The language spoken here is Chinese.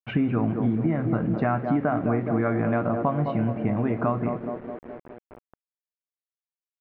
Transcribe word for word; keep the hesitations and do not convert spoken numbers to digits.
是一种以面粉加鸡蛋为主要原料的方形甜味糕点。